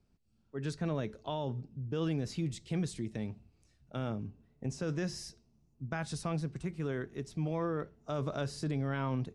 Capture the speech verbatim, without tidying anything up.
we're just kind of like all building this huge chemistry thing. Um, and so this batch of songs in particular, it's more of us sitting around